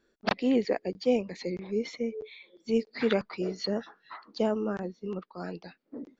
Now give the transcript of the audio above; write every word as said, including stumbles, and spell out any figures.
Amabwiriza agenga serivisi z ikwirakwiza ry amazi mu Rwanda